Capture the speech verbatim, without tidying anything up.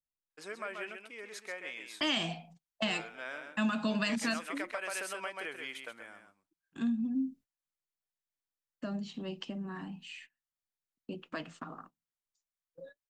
Mas eu imagino que eles querem isso. É, é. Né? É uma conversa. Senão fica parecendo uma entrevista mesmo. Uhum. Então, deixa eu ver o que mais. O que a gente pode falar?